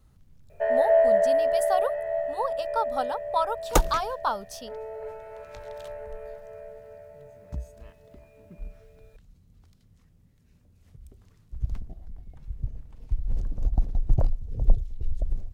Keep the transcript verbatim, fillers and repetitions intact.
ମୋ ପୁଞ୍ଜିନିବେଶରୁ ମୁଁ ଏକ ଭଲ ପରୋକ୍ଷ ଆୟ ପାଉଛି।